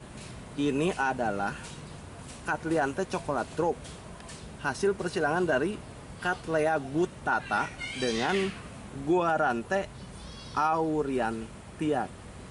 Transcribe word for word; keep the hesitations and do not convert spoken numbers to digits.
Ini adalah Cattleya coklat drop, hasil persilangan dari Cattleya guttata dengan Guarante aurantia.